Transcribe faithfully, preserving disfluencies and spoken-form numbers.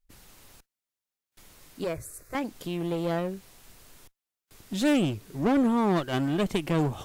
Yes, thank you, Leo. Z, run hard and let it go